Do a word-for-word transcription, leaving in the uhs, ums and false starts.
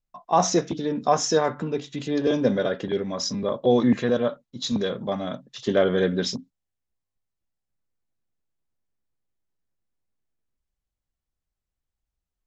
Asya fikrin, Asya hakkındaki fikirlerini de merak ediyorum aslında. O ülkeler için de bana fikirler verebilirsin.